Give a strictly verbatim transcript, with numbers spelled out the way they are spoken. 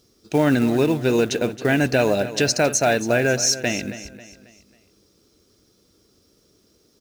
Born in the little village of Granadella, just outside Lleida, Spain.